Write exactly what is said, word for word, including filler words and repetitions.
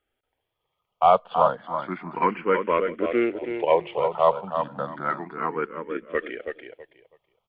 A zwei zwischen Braunschweig-Badenbüttel und Braunschweig-Hafen dienen an Bergungsarbeiten im Verkehr.